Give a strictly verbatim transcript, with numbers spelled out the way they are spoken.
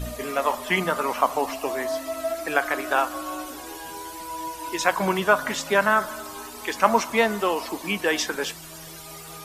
en la doctrina de los apóstoles, en la caridad. Esa comunidad cristiana que estamos viendo su vida y se despierta